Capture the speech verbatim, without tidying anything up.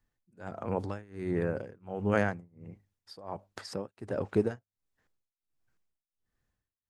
لا والله، الموضوع يعني صعب سواء كده او كده.